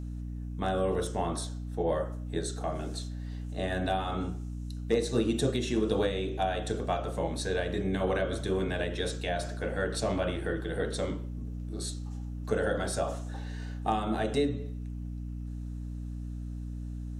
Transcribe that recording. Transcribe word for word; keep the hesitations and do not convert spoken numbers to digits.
my little response for his comments. And um, basically he took issue with the way I took about the phone. Said I didn't know what I was doing, that I just guessed. It could have hurt somebody, hurt, could have hurt some, could have hurt myself. Um, I did